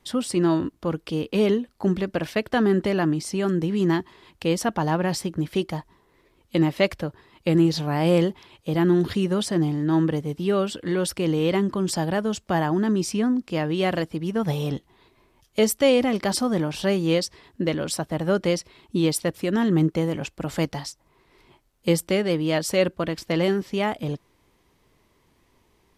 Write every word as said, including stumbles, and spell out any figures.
Jesús, sino porque Él cumple perfectamente la misión divina que esa palabra significa. En efecto, en Israel eran ungidos en el nombre de Dios los que le eran consagrados para una misión que había recibido de Él. Este era el caso de los reyes, de los sacerdotes y excepcionalmente de los profetas. Este debía ser por excelencia el